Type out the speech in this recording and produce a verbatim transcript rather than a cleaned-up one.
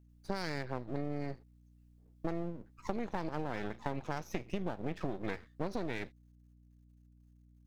ใช่ครับมันมันเขามีความอร่อยและความคลาสสิกที่บอกไม่ถูกเลยแล้วส่วนใหญ่